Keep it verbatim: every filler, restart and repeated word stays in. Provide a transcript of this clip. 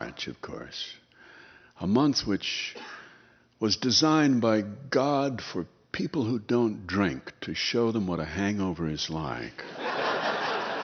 March, of course. A month which was designed by God for people who don't drink, to show them what a hangover is like.